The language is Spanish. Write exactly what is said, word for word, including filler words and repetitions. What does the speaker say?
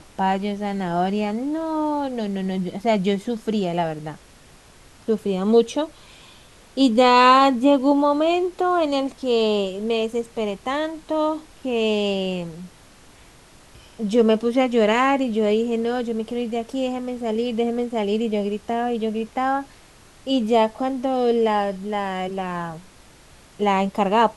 Zapallo, zanahoria, no, no, no, no, yo- o sea, yo sufría, la verdad, sufría mucho. Y ya llegó un momento en el que me desesperé tanto que yo me puse a llorar y yo dije, no, yo me quiero ir de aquí, déjenme salir, déjenme salir. Y yo gritaba y yo gritaba. Y ya cuando la, la, la, la encargada